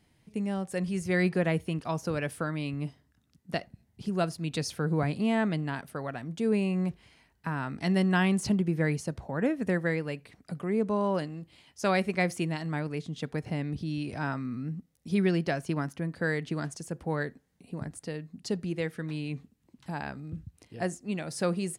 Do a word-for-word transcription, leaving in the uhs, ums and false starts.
Anything else? And he's very good, I think, also at affirming that he loves me just for who I am and not for what I'm doing. Um, and then nines tend to be very supportive. They're very like agreeable. And so I think I've seen that in my relationship with him. He, um, he really does. He wants to encourage, he wants to support, he wants to, to be there for me. Um, yeah. as you know, so he's,